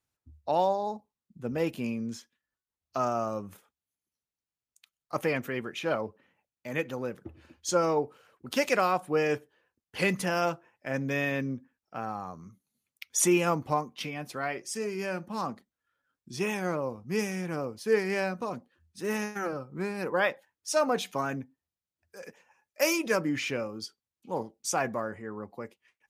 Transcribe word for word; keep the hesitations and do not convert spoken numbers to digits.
all the makings of a fan favorite show, and it delivered. So we kick it off with Penta and then um, C M Punk chants, right? C M Punk, zero, miedo, C M Punk, zero, miedo, right? So much fun. A E W shows, little sidebar here real quick.